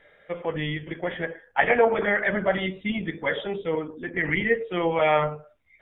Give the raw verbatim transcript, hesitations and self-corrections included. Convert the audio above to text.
for the, for the question. I don't know whether everybody sees the question, so let me read it. So uh,